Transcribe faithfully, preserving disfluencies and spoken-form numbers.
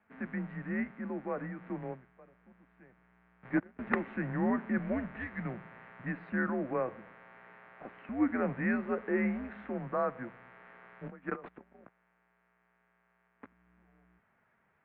Te bendirei e louvarei o teu nome para todo sempre. Grande é o Senhor e muito digno de ser louvado. A sua grandeza é insondável. Uma geração